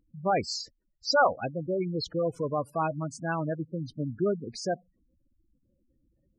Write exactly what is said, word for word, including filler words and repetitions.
Vice. So, I've been dating this girl for about five months now, and everything's been good, except